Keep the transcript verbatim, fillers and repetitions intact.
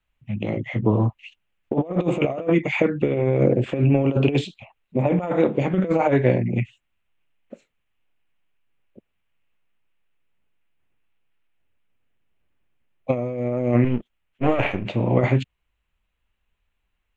يعني بحبه. وبرضه في العربي بحب آه، فيلم ولاد رزق. بحب حاجة، بحب كذا حاجة يعني. آم، واحد هو واحد.